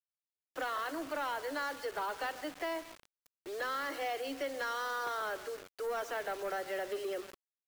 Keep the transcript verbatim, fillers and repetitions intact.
ਭਰਾ ਨੂੰ ਭਰਾ ਦੇ ਨਾਲ ਜੁਦਾ ਕਰ ਦਿੱਤਾ, ਨਾ ਹੈਰੀ ਤੇ ਨਾ ਦੂਆ ਸਾਡਾ ਮੁੰਡਾ ਜਿਹੜਾ ਵਿਲੀਅਮ,